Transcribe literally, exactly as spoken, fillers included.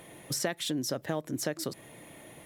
sections of health and sex